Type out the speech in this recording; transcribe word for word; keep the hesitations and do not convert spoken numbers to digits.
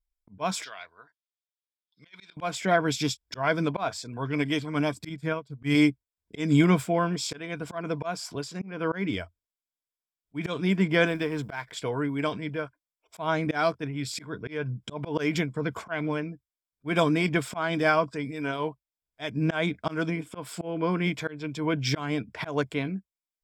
a bus driver. Maybe the bus driver is just driving the bus, and we're going to give him enough detail to be in uniform, sitting at the front of the bus, listening to the radio. We don't need to get into his backstory. We don't need to find out that he's secretly a double agent for the Kremlin. We don't need to find out that, you know, at night underneath the full moon, he turns into a giant pelican.